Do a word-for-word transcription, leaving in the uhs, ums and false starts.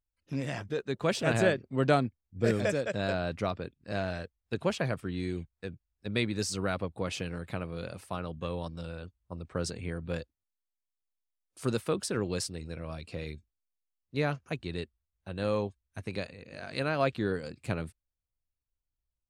Yeah. The, the question That's I have, it. We're done. Boom. That's it. Uh, drop it. Uh, the question I have for you, and maybe this is a wrap up question or kind of a, a final bow on the, on the present here, but for the folks that are listening that are like, hey, yeah, I get it. I know. I think I, and I like your kind of